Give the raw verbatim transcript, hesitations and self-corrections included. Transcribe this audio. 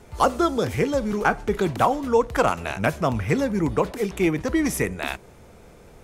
අදම හෙළවිරු ඇප් එක ඩවුන්ලෝඩ් කරන්න. නැත්නම් හෙළවිරු ඩොට් එල් කේ වෙත පිවිසෙන්න.